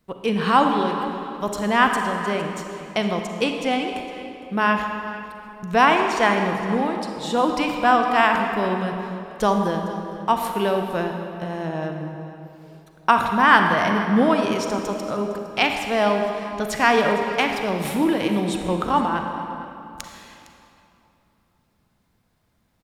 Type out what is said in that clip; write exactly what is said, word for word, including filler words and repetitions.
inhoudelijk wat Renate dan denkt en wat ik denk. Maar wij zijn nog nooit zo dicht bij elkaar gekomen dan de afgelopen uh, acht maanden. En het mooie is dat dat ook echt wel, dat ga je ook echt wel voelen in ons programma.